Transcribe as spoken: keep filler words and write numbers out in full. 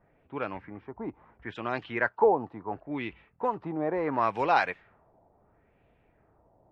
La lettura non finisce qui, ci sono anche i racconti con cui continueremo a volare.